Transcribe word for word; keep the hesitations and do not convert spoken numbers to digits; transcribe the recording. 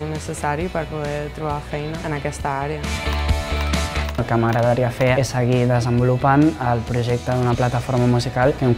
necessari per poder trobar feina en aquesta àrea. El que m'agradaria fer és seguir desenvolupant el projecte d'una plataforma musical que